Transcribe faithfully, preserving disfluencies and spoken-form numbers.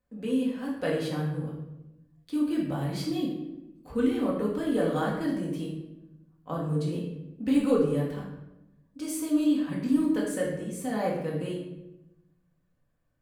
بے حد پریشان ہوا کیونکہ بارش نے کھلے آٹو پر یلغار کر دی تھی اور مجھے بھگو دیا تھا، جس سے میری ہڈیوں تک سردی سرایت کر گئی۔